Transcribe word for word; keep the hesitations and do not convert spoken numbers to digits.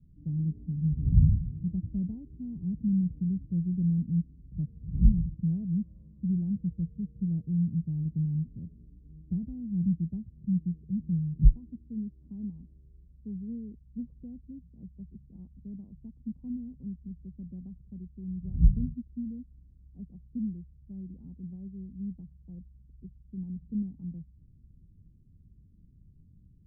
Wahrlich verwirrend. Die Bachtalbauka atmen noch die Luft der sogenannten Toskana des Nordens, wie die Landschaft der Flusstäler Ilm und Saale genannt wird. Dabei haben sie Bachs Musik im Ohr. Bach ist für mich Heimat. Sowohl buchstäblich, als dass ich ja selber aus Sachsen komme und mich deshalb der Bach-Tradition sehr verbunden fühle, als auch stimmlich, weil die Art und Weise, wie Bach schreibt, ist für meine Stimme am besten.